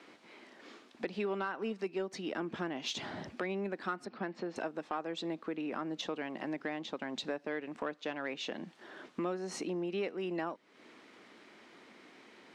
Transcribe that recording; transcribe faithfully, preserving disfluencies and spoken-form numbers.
But he will not leave the guilty unpunished, bringing the consequences of the father's iniquity on the children and the grandchildren to the third and fourth generation. Moses immediately knelt